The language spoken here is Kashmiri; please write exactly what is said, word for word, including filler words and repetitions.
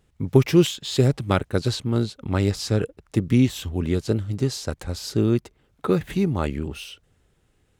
بہٕ چھس صحت مرکزس منٛز میسر طبی سہولیژن ہٕنٛدس سطحس سۭتۍ کٲفی مایوس۔